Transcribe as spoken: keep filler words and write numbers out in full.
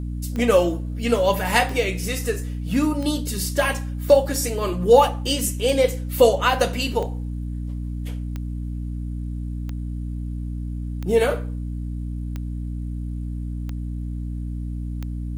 you know, you know, of a happier existence, you need to start focusing on what is in it for other people. You know?